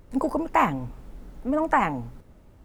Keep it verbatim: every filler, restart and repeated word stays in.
กูก็ไม่แต่งไม่ต้องแต่ง